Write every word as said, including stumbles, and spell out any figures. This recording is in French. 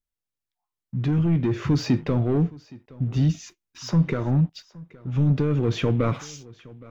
deux rue des Fossés Tanrot, dix, cent quarante, Vendeuvre-sur-Barse